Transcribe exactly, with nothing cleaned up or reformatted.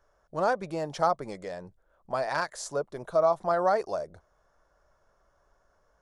When I began chopping again, my axe slipped and cut off my right leg.